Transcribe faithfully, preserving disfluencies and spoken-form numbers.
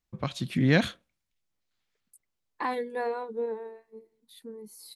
particulière? Alors, euh, je me